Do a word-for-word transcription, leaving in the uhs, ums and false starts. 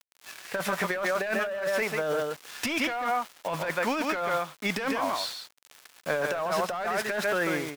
Derfor kan vi også lære at se, hvad de gør, og hvad Gud gør i dem også. Der er også et dejligt skriftsted i